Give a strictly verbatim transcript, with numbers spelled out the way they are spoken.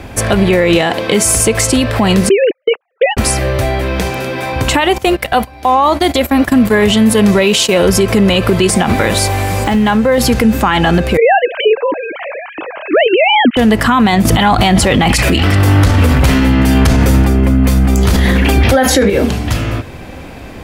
of urea is sixty point zero grams. Try to think of all the different conversions and ratios you can make with these numbers, and numbers you can find on the periodic table in the comments, and I'll answer it next week. Let's review.